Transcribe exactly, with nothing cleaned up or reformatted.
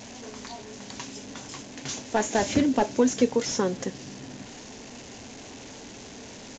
поставь фильм подпольские курсанты